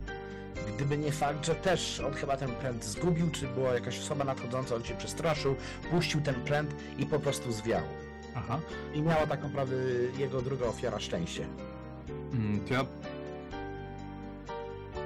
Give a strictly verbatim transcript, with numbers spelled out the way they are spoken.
Gdyby nie fakt, że też on chyba ten pręt zgubił, czy była jakaś osoba nadchodząca, on się przestraszył, puścił ten pręt i po prostu zwiał. Aha. I miała tak naprawdę jego druga ofiara szczęście. Mm, to ja